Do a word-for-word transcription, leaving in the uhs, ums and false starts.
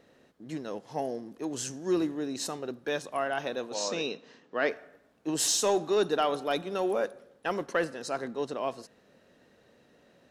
you know, home. It was really, really some of the best art I had ever Quality. seen, right? It was so good that I was like, you know what? I'm a president, so I could go to the office.